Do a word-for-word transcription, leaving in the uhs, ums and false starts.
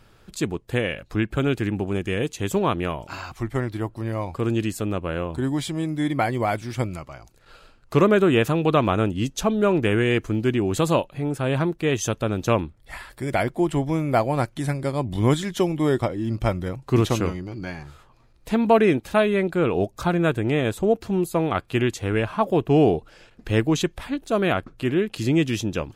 지 못해 불편을 드린 부분에 대해 죄송하며 아 불편을 드렸군요. 그런 일이 있었나 봐요. 그리고 시민들이 많이 와주셨나 봐요. 그럼에도 예상보다 많은 이천 명 내외의 분들이 오셔서 행사에 함께해 주셨다는 점. 야, 그 넓고 좁은 낙원 악기 상가가 무너질 정도의 인파인데요. 그렇죠. 이천 명이면 네. 탬버린, 트라이앵글, 오카리나 등의 소모품성 악기를 제외하고도 백오십팔 점의 악기를 기증해 주신 점.